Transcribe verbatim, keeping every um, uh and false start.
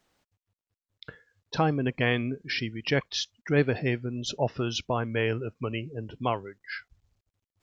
Time and again she rejects Dreverhaven's offers by mail of money and marriage.